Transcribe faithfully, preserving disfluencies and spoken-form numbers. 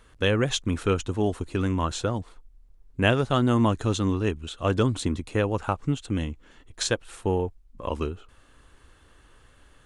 They arrest me first of all for killing myself. Now that I know my cousin lives, I don't seem to care what happens to me, except for others.